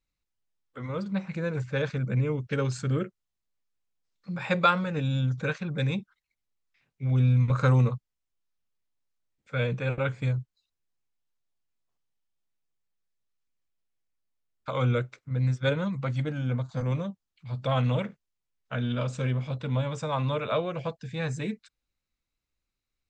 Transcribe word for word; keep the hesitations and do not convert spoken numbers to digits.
بمناسبة إن إحنا كده الفراخ البانيه وكده والصدور، بحب أعمل الفراخ البانيه والمكرونة. فأنت إيه رأيك فيها؟ هقول لك بالنسبة لنا بجيب المكرونة، بحطها على النار. على سوري، بحط المية مثلا على النار الأول وأحط فيها زيت.